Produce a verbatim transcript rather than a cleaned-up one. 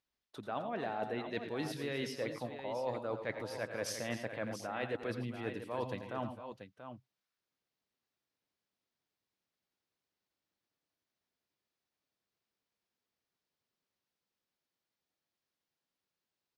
Tu dá uma olhada e depois vê aí se aí concorda, o que é que você acrescenta, quer mudar, e depois me envia de volta, então. Volta, então.